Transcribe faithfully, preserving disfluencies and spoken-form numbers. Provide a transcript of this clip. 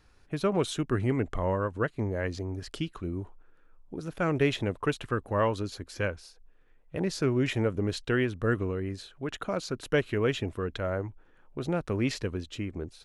His almost superhuman power of recognizing this key clue was the foundation of Christopher Quarles' success, and his solution of the mysterious burglaries, which caused such speculation for a time, was not the least of his achievements.